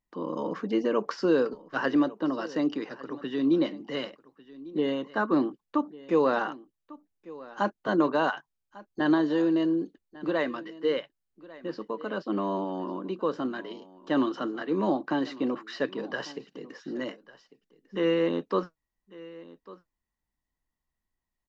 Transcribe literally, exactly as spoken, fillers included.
とフジゼロックスが始まったのがせんきゅうひゃくろくじゅうにねんで、で多分特許があったのがななじゅうねんぐらいまでで、でそこからそのリコーさんなりキヤノンさんなりも鑑識の輻射機を出してきてですね、で当